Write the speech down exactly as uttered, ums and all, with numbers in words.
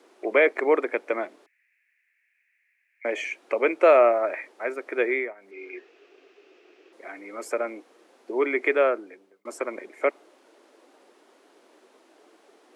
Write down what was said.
وباقي الكيبورد كانت تمام. ماشي. طب انت عايزك كده ايه يعني يعني مثلا تقول لي كده مثلا الفرق